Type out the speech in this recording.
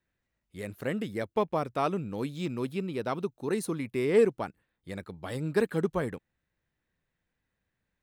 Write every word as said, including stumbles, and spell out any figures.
என் friend எப்ப பார்த்தாலும் நொய்யி நொய்யின்னு ஏதாவது குறை சொல்லிட்டே இருப்பான், எனக்கு பயங்கர கடுப்பாயிடும்.